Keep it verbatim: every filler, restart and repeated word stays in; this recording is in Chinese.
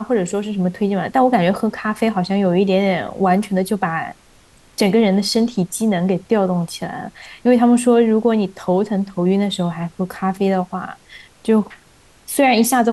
或者说是什么推荐嘛，但我感觉喝咖啡好像有一点点完全的就把整个人的身体机能给调动起来了。因为他们说，如果你头疼头晕的时候还喝咖啡的话，就虽然一下子